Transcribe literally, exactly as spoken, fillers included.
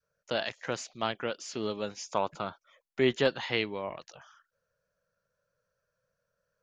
The actress Margaret Sullavan's daughter, Bridget Hayward.